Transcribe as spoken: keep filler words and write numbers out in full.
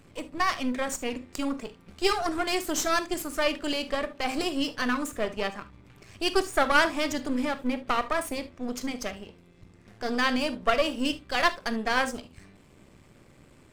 इतना इंटरेस्टेड क्यों थे, क्यों उन्होंने सुशांत के सुसाइड को लेकर पहले ही अनाउंस कर दिया था। ये कुछ सवाल हैं जो तुम्हें अपने पापा से पूछने चाहिए। कंगना ने बड़े ही कड़क अंदाज में